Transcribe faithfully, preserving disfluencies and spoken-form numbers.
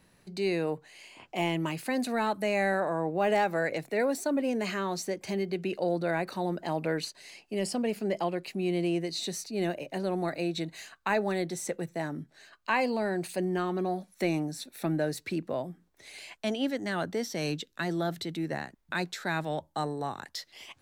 to do, and my friends were out there or whatever, if there was somebody in the house that tended to be older, I call them elders, you know, somebody from the elder community that's just, you know, a little more aged, I wanted to sit with them. I learned phenomenal things from those people. And even now at this age, I love to do that. I travel a lot.